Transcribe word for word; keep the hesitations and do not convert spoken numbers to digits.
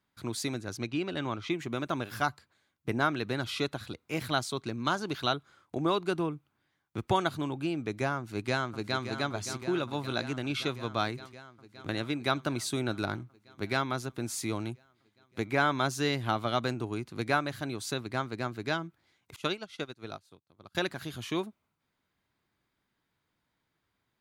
אנחנו עושים את זה. אז מגיעים אלינו אנשים שבאמת המרחק בינם לבין השטח, לאיך לעשות, למה זה בכלל, הוא מאוד גדול. ופה אנחנו נוגעים בגם וגם וגם וגם, והסיכוי לבוא ולהגיד, אני אשב בבית, ואני אבין גם את המיסוי נדל"ן, וגם מה זה פנסיוני, וגם מה זה העברה בין דורית, וגם איך אני עושה, וגם וגם וגם, אפשרי לשבת ולעשות. אבל החלק הכי חשוב,